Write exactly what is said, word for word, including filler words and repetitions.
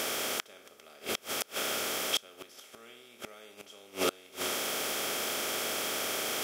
damper blade. So with three grains on the